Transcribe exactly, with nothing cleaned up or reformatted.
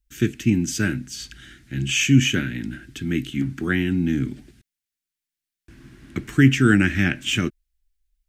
fifteen cents, and shoeshine to make you brand new. A preacher in a hat shouts